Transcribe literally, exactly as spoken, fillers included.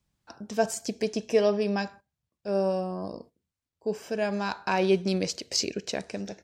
dvacetipětikilovýma uh, kuframa a jedním ještě příručákem, tak